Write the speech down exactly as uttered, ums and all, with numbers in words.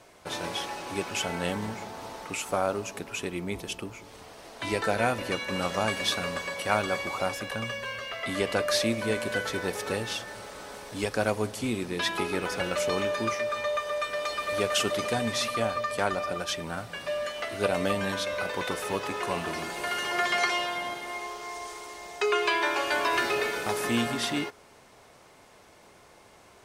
σας για τους ανέμους, τους φάρους και τους ερημίτες τους, για καράβια που ναυάγησαν και άλλα που χάθηκαν, για ταξίδια και ταξιδευτές, για καραβοκύριδες και γεροθαλασσόλικους, για ξωτικά νησιά και άλλα θαλασσινά, γραμμένες από το Φώτη Κόντογλου. Αφήγηση